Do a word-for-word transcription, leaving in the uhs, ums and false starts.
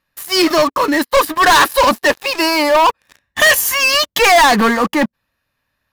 sido con estos brazos de fideo, así que hago lo que